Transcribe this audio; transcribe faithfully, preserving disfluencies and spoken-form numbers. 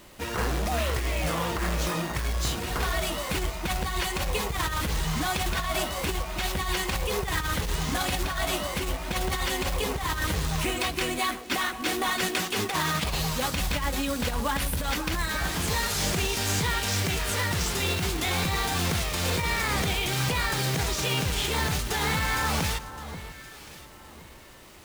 여기까지 혼자 왔어. Touch me, touch me, touch me now. 나를 감동시켜봐.